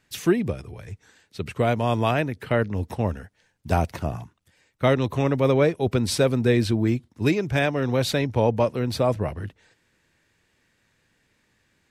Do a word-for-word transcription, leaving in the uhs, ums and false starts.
It's free, by the way. Subscribe online at cardinal corner dot com. Cardinal Corner, by the way, open seven days a week. Lee and Pam are in West Saint Paul, Butler, and South Robert.